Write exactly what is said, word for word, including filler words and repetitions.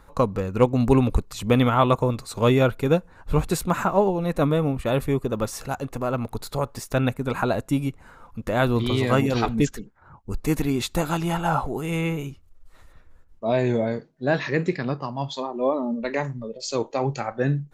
بدراجون بول وما كنتش باني معاه علاقه وانت صغير كده، تروح تسمعها اه اغنيه تمام ومش عارف ايه وكده، بس لا انت بقى لما كنت تقعد تستنى كده الحلقه تيجي وانت قاعد وانت دي صغير متحمس والتتر كده. والتتر يشتغل، يا لهوي. ايوه ايوه، لا الحاجات دي كان لها طعمها بصراحه، اللي هو انا راجع من المدرسه وبتاع وتعبان